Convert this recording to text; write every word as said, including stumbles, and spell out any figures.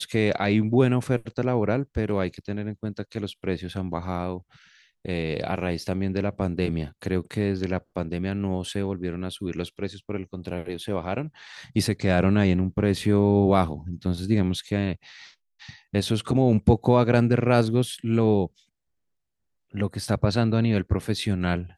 es que hay buena oferta laboral, pero hay que tener en cuenta que los precios han bajado eh, a raíz también de la pandemia. Creo que desde la pandemia no se volvieron a subir los precios, por el contrario, se bajaron y se quedaron ahí en un precio bajo. Entonces, digamos que eso es como un poco a grandes rasgos lo, lo que está pasando a nivel profesional